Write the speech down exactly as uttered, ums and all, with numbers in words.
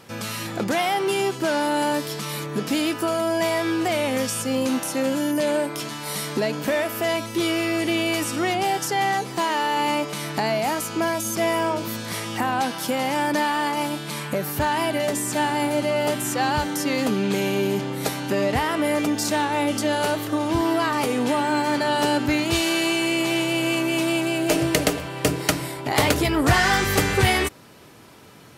a brand new book. The people in there seem to look like perfect beauties, rich and high. I ask myself, how can I? If I decide it's up to me, that I'm in charge of who I wanna be. I can run for